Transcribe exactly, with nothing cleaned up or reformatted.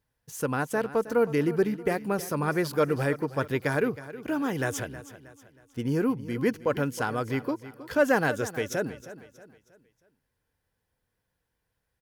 समाचारपत्र डेलिभरी प्याकमा समावेश गर्नुभएको पत्रिकाहरू रमाइला छन्। तिनीहरू विविध पठन सामग्रीको खजाना जस्तै छन्।